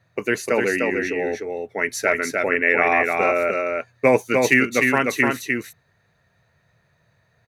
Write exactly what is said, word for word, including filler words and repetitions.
But they're still, but they're their, still usual, their usual zero point seven, zero point eight off the, the both the both two the, the front, the front two. two